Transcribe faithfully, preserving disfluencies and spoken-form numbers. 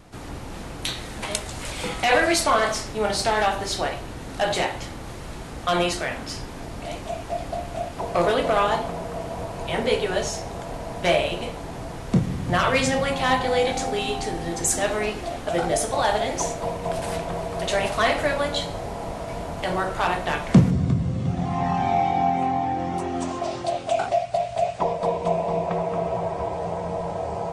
Okay. Every response, you want to start off this way. Object on these grounds. Okay. Overly broad, ambiguous, vague, not reasonably calculated to lead to the discovery of admissible evidence, attorney-client privilege, and work product doctrine.